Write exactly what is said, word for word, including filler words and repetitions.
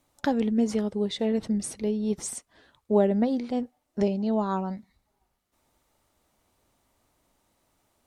Qabel Maziɣ d wacu ara temmeslay yid-s war ma yella d ayen iweɛren.